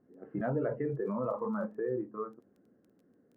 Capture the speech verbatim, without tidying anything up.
al final de la gente, ¿no? De la forma de ser y todo eso.